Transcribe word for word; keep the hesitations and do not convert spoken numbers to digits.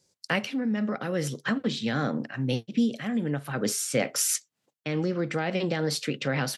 I can remember I was, I was young, maybe, I don't even know if I was six. And we were driving down the street to our house.